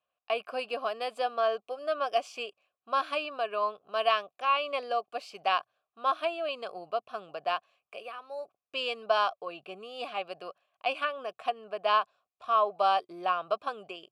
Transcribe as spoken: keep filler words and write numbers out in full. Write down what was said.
ꯑꯩꯈꯣꯏꯒꯤ ꯍꯣꯠꯅꯖꯃꯜ ꯄꯨꯝꯅꯃꯛ ꯑꯁꯤ ꯃꯍꯩ ꯃꯔꯣꯡ ꯃꯔꯥꯡ ꯀꯥꯏꯅ ꯂꯣꯛꯄꯁꯤꯗ ꯃꯍꯩ ꯑꯣꯏꯅ ꯎꯕ ꯐꯪꯕꯗ ꯀꯌꯥꯃꯨꯛ ꯄꯦꯟꯕ ꯑꯣꯏꯒꯅꯤ ꯍꯥꯏꯕꯗꯨ ꯑꯩꯍꯥꯛꯅ ꯈꯟꯕꯗ ꯐꯥꯎꯕ ꯂꯥꯝꯕ ꯐꯪꯗꯦ ꯫